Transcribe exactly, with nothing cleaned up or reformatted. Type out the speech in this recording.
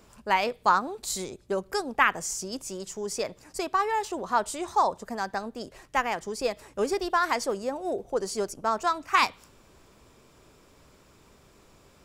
来防止有更大的袭击出现。所以八月二十五号之后，就看到当地大概有出现有一些地方还是有烟雾，或者是有警报状态。